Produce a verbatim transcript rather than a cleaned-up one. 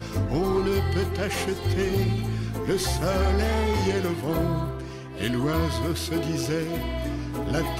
On ne peut acheter le soleil et le vent. Et l'oiseau se disait, la